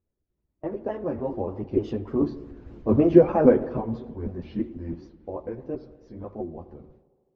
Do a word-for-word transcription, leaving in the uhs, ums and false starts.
Every time I go for a vacation cruise, a major highlight comes when the ship leaves or enters Singapore water.